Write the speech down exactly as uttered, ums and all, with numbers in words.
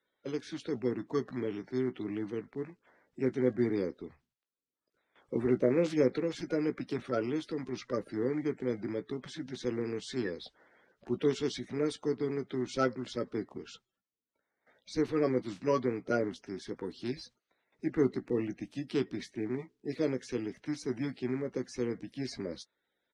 Έλεξε στο εμπορικό επιμελητήριο του Λίβερπουλ για την εμπειρία του. Ο Βρετανός γιατρός ήταν επικεφαλής των προσπαθειών για την αντιμετώπιση της ελονοσίας, που τόσο συχνά σκότωνε τους Άγγλους απίκους. Σύμφωνα με τους London Times της εποχής, είπε ότι η πολιτική και η επιστήμη είχαν εξελιχθεί σε δύο κινήματα εξαιρετικής σημασίας.